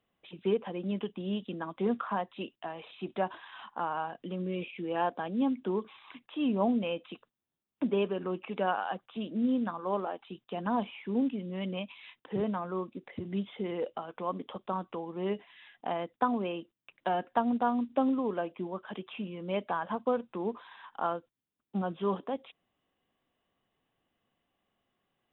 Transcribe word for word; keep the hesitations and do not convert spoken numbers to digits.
Tize thari nyi tu di ki nang tu kha chi shibda limu shuya ta nyam tu chi yong ne chi debe lo juda chi ni na lo la chi kana shung gi ne phe na lo gi phe mi che do mi thop ta do re tang we tang tang tang lu la yu wa khari chi yu me ta la par tu nga jo ta